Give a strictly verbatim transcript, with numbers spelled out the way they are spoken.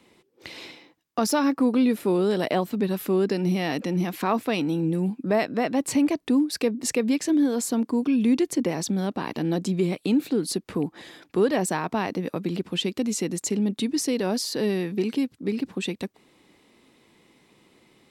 Og så har Google jo fået, eller Alphabet har fået den her, den her fagforening nu. Hvad, hvad, hvad tænker du? Skal, skal virksomheder som Google lytte til deres medarbejdere, når de vil have indflydelse på både deres arbejde og hvilke projekter de sættes til, men dybest set også, øh, hvilke, hvilke projekter